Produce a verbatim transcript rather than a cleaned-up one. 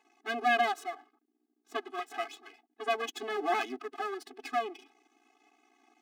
I'm glad I saw him, said the voice harshly, as I wish to know why you propose to betray me.